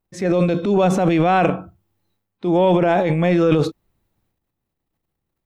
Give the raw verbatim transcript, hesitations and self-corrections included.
donde tú vas a avivar tu obra en medio de los